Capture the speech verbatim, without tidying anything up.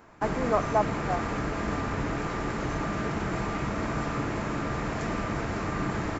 I do not love her.